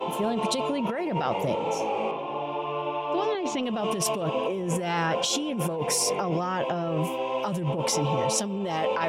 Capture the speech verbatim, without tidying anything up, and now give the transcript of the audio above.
feeling particularly great about things. The one nice thing about this book is that she invokes a lot of other books in here, some that I